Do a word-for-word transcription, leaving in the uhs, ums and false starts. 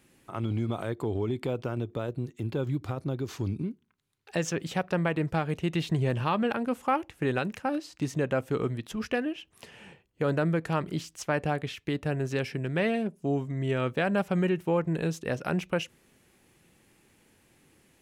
anonyme Alkoholiker deine beiden Interviewpartner gefunden? Also ich habe dann bei den Paritätischen hier in Hameln angefragt, für den Landkreis. Die sind ja dafür irgendwie zuständig. Ja, und dann bekam ich zwei Tage später eine sehr schöne Mail, wo mir Werner vermittelt worden ist. Er ist Ansprechpartner.